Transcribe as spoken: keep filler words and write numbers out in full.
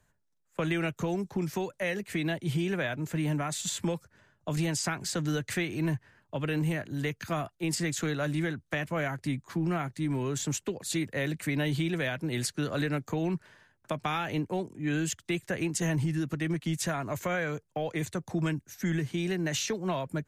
For Leonard Cohen kunne få alle kvinder i hele verden, fordi han var så smuk, og fordi han sang så viderekvægende, og på den her lækre, intellektuelle og alligevel bad boy-agtige, crooner-agtige måde, som stort set alle kvinder i hele verden elskede. Og Leonard Cohen var bare en ung jødisk digter, indtil han hittede på det med gitaren, og fyrre år efter kunne man fylde hele nationer op med